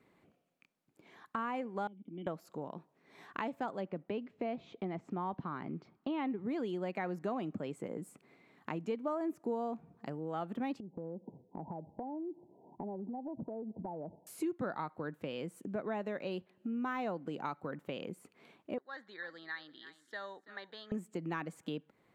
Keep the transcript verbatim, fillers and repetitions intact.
I loved middle school. I felt like a big fish in a small pond, and really like I was going places. I did well in school, I loved my teachers, I had friends, and I was never plagued by a super awkward phase, but rather a mildly awkward phase. It was the early nineties, so my bangs did not escape